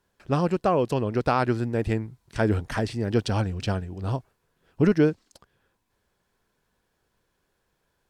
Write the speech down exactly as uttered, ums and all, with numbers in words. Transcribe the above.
然后就到了中农，就大家就是那天开始很开心啊，就交换礼物交换礼物，然后我就觉得